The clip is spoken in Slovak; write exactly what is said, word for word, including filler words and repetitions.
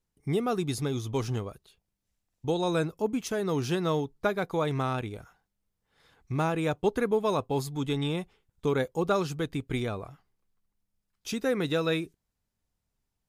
Nemali by sme ju zbožňovať. Bola len obyčajnou ženou, tak ako aj Mária. Mária potrebovala povzbudenie, ktoré od Alžbety prijala. Čítajme ďalej